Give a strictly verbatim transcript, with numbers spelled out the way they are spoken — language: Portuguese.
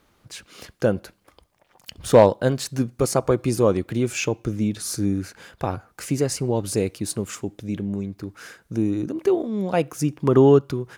Portanto, pessoal, antes de passar para o episódio, queria-vos só pedir se, pá, que fizessem o obséquio, se não vos for pedir muito, de, de meter um likezito maroto,